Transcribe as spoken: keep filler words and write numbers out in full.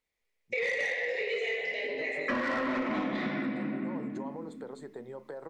No, yo amo los perros y he tenido perros.